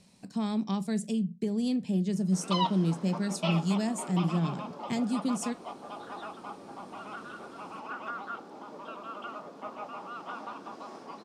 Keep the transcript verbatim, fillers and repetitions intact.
com offers a billion pages of historical newspapers from the U S and beyond, and you can search